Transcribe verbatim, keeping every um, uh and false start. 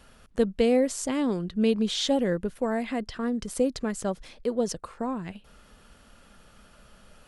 The bare sound made me shudder before I had time to say to myself it was a cry.